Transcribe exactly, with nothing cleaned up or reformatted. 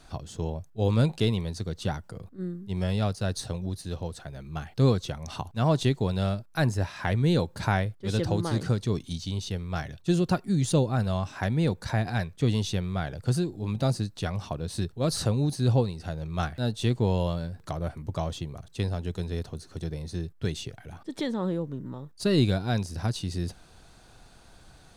好说我们给你们这个价格，嗯，你们要在成屋之后才能卖，都有讲好。然后结果呢，案子还没有开，有的投资客就已经先卖了，就是说他预售案哦，还没有开案就已经先卖了。可是我们当时讲好的是我要成屋之后你才能卖，那结果搞得很不高兴嘛，建商就跟这些投资客就等于是对起来了。这建商很有名吗？这个案子它其实